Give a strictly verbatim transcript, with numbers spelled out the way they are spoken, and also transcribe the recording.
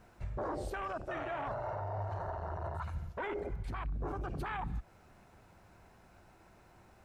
Shoot that thing down! Eat cut from the top!